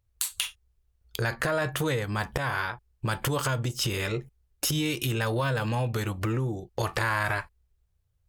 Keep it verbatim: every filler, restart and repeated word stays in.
Lakalatwer matar matwoke abicel tye i lawala ma obedo blue otara.